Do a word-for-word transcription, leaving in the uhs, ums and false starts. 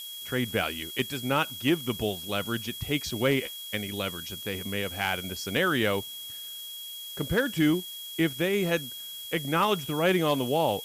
trade value. It does not give the Bulls leverage. It takes away any leverage that they may have had in this scenario, compared to if they had acknowledged the writing on the wall